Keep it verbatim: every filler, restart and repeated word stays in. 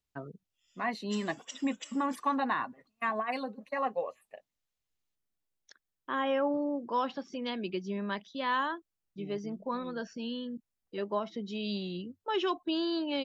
Imagina, conte-me tudo, não esconda nada. Quem é a Laila do que ela gosta? Ah, eu gosto assim, né, amiga, de me maquiar de vez em quando, Hum, assim. Eu gosto de umas roupinhas